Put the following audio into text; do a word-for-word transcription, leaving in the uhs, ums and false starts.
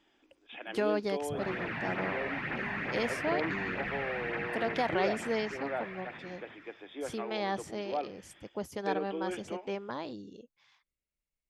Yo ya he saneamiento, experimentado eh, eso parece un y creo que poco a raíz fugaz, de de eso verdad, como casi que casi que excesiva en sí algún me momento puntual. hace este, Pero cuestionarme más tú ese esto tema y